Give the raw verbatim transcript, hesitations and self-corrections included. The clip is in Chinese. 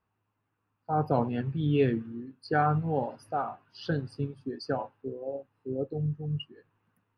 他早年毕业于嘉诺撒圣心学校和河东中学。